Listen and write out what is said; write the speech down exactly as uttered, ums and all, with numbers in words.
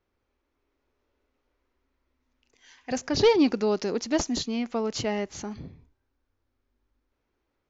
Расскажи анекдоты, у тебя смешнее получается.